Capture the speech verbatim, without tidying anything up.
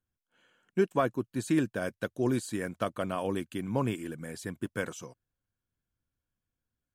Nyt vaikutti siltä, että kulissien takana olikin moni-ilmeisempi persoona.